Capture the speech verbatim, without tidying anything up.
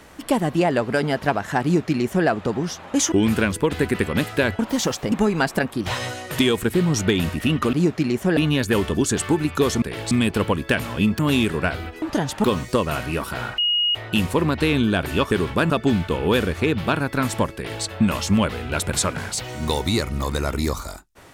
Y cada día a Logroño a trabajar y utilizo el autobús. Es un, un transporte que te conecta. Transporte sostenible. Voy más tranquila. Te ofrecemos veinticinco y utilizo líneas de autobuses públicos metropolitano, interno y rural. Un transporte con toda La Rioja. Infórmate en lariojerurbana.org barra transportes. Nos mueven las personas. Gobierno de La Rioja.